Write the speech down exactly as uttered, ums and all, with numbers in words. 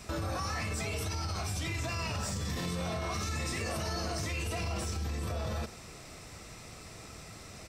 My Jesus, Jesus, my Jesus, Jesus.